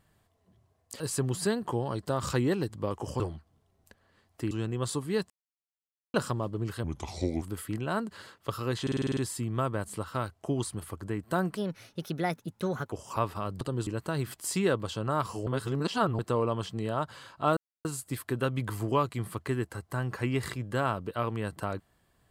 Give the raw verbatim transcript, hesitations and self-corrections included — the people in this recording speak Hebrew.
סמוסנקו הייתה חיילת בכוחות האדום. תזוינים הסובייטים לחמה במלחמת החורף בפינלנד, ואחרי שסיימה בהצלחה קורס מפקדי טנקים, היא קיבלה את עיטור הכוכב האדום. המזוילתה הפציעה בשנה האחרונה למלחמת את העולם השנייה, אז תפקדה בגבורה כמפקדת הטנק היחידה בארמיית האג.